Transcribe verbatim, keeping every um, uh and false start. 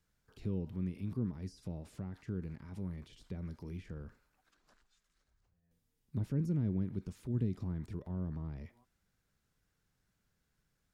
killed when the Ingram icefall fractured and avalanched down the glacier. My friends and I went with the four-day climb through R M I.